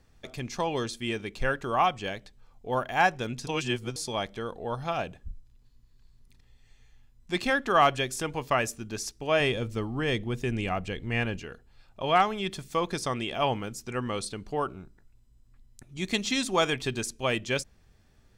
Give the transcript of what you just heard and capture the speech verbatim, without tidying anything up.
controllers via the character object or add them to the selector or H U D. The character object simplifies the display of the rig within the Object Manager, allowing you to focus on the elements that are most important. You can choose whether to display just